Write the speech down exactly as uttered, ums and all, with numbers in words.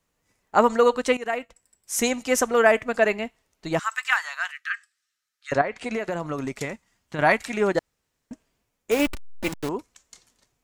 अब हम लोगों को चाहिए राइट, सेम केस हम लोग राइट में करेंगे, तो यहाँ पे क्या आ जाएगा रिटर्न, ये राइट के लिए अगर हम लोग लिखें तो राइट के लिए हो जाएगा एट इंटू